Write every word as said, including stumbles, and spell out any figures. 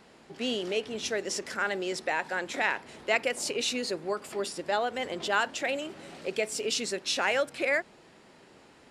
B, making sure this economy is back on track. That gets to issues of workforce development and job training. It gets to issues of child care.